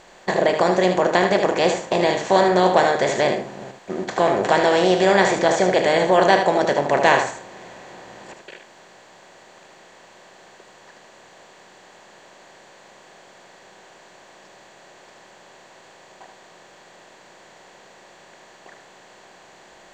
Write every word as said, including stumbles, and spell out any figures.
recontra importante porque es en el fondo cuando te ven, cuando viene una situación que te desborda, cómo te comportás.